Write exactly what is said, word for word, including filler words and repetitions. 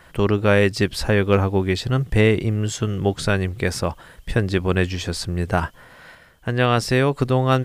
도르가의 집 사역을 하고 계시는 배임순 목사님께서 편지 보내주셨습니다. 안녕하세요. 그동안